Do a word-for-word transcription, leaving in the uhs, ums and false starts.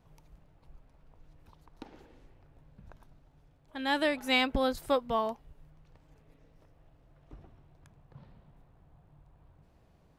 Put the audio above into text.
Another example is football.